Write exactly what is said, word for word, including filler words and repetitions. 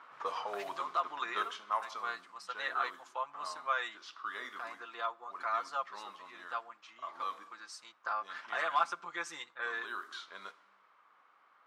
Então o tabuleiro, né, que vai de você, né, aí conforme você vai ainda ler alguma casa, a pessoa ele dá uma dica, alguma coisa assim e tal. Aí é massa porque assim, é,